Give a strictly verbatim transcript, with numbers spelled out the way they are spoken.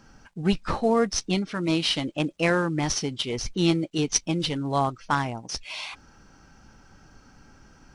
records information and error messages in its engine log files.